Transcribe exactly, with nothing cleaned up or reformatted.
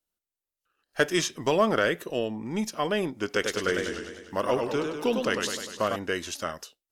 Het is belangrijk om niet alleen de tekst te lezen, maar ook de context waarin deze staat.